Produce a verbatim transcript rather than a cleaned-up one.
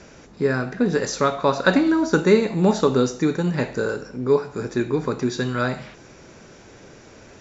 ya because it's extra cost I think nowadays most of the student have the go have to go for tuition right